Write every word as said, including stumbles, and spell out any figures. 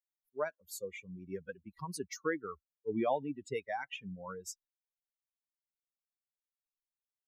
threat of social media, but it becomes a trigger where we all need to take action more is